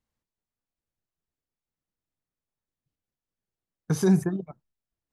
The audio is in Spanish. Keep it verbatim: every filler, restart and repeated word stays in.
¿Es en serio?